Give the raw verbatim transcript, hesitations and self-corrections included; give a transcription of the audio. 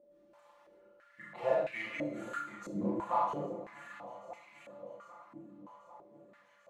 You can't believe it's no problem.